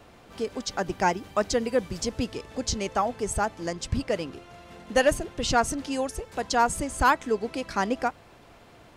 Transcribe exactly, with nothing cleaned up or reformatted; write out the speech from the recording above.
के उच्च अधिकारी और चंडीगढ़ बीजेपी के कुछ नेताओं के साथ लंच भी करेंगे। दरअसल प्रशासन की ओर से पचास से साठ लोगों के खाने का